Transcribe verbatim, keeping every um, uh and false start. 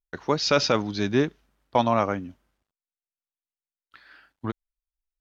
Chaque fois, ça, ça va vous aider pendant la réunion.